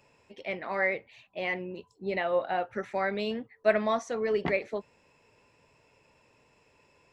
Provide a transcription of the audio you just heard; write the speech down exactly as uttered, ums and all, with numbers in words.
and art and, you know, uh, performing, but I'm also really grateful